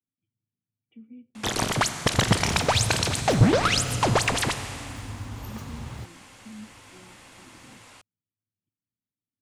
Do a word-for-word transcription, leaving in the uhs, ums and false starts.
To read